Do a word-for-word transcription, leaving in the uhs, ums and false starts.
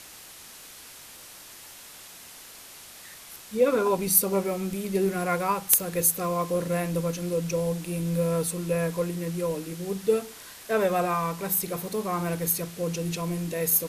Io avevo visto proprio un video di una ragazza che stava correndo, facendo jogging eh, sulle colline di Hollywood e aveva la classica fotocamera che si appoggia, diciamo, in testa